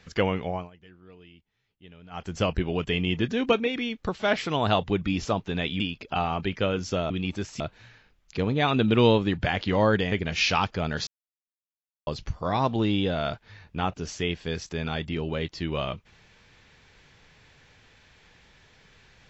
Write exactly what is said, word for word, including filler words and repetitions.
what's going on. Like they really, you know, not to tell people what they need to do, but maybe professional help would be something that you need uh, because uh, we need to see uh, going out in the middle of your backyard and taking a shotgun or something is probably uh, not the safest and ideal way to uh,